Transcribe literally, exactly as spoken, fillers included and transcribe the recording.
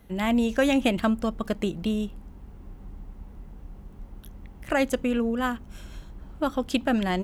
หน้านี้ก็ยังเห็นทำตัวปกติดีใครจะไปรู้ล่ะว่าเขาคิดแบบนั้น